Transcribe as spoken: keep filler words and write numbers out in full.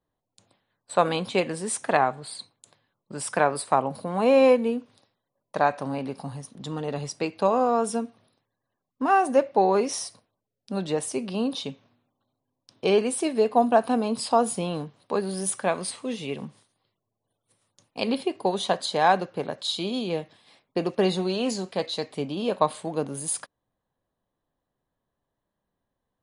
Somente ele, os escravos. Os escravos falam com ele, tratam ele com, de maneira respeitosa, mas depois, no dia seguinte, ele se vê completamente sozinho, pois os escravos fugiram. Ele ficou chateado pela tia, pelo prejuízo que a tia teria com a fuga dos escravos.